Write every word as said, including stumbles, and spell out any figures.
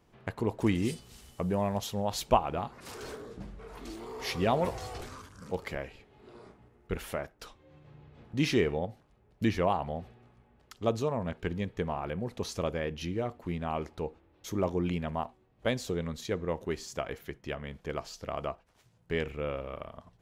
Eccolo qui. Abbiamo la nostra nuova spada. Uccidiamolo. Ok. Perfetto. Dicevo, dicevamo, la zona non è per niente male, molto strategica, qui in alto sulla collina, ma penso che non sia però questa effettivamente la strada per, uh,